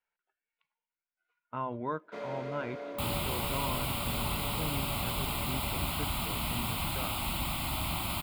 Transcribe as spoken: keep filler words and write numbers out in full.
I'll work all night until dawn and clean every piece of crystal in the sky.